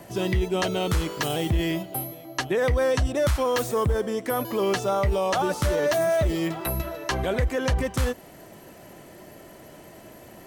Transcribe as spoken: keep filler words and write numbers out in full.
and you gonna make my day. The way you dey pose, so baby come close, I'll love this shit to stay. You lick it, lick it.